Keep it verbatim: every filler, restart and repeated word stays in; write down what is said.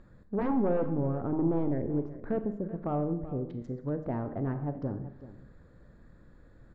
One word more on the manner in which the purpose of the following pages is worked out, and I have done.